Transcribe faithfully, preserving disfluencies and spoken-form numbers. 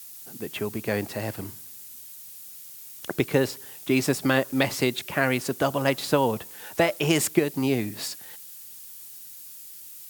that you'll be going to heaven. Because Jesus' ma- message carries a double-edged sword. There is good news.